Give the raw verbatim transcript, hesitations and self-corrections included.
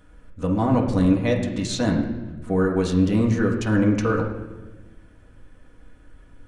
The monoplane had to descend, for it was in danger of turning turtle.